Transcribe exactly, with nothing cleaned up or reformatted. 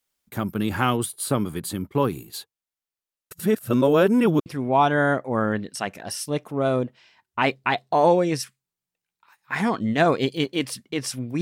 company housed some of its employees. Through water, or it's like a slick road. I, I always, I don't know. It, it, it's, it's weird.